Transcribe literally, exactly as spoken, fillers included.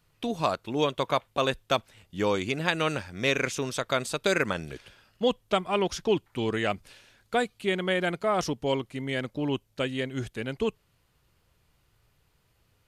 tuhat luontokappaletta, joihin hän on Mersunsa kanssa törmännyt. Mutta aluksi kulttuuria. Kaikkien meidän kaasupolkimien kuluttajien yhteinen tuttu